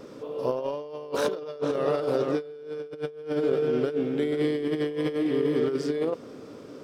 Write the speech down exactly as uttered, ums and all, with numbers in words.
آخر العهد مني لزيارة